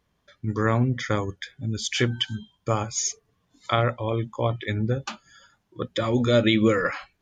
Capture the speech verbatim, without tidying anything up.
Brown trout and striped bass are all caught in the Watauga River.